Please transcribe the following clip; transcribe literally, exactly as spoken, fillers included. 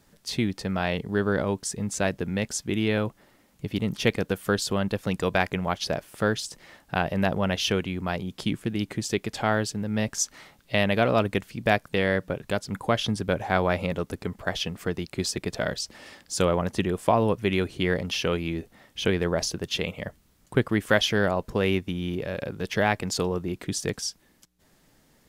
two to my River Oaks Inside the Mix video. If you didn't check out the first one, definitely go back and watch that first. Uh, in that one, I showed you my E Q for the acoustic guitars in the mix, and I got a lot of good feedback there, but got some questions about how I handled the compression for the acoustic guitars. So I wanted to do a follow-up video here and show you show you the rest of the chain here. Quick refresher, I'll play the, uh, the track and solo the acoustics.